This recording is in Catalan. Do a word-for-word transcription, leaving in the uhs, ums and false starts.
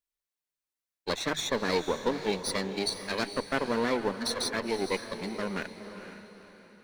La xarxa d'aigua contra incendis agafa part de l'aigua necessària directament del mar.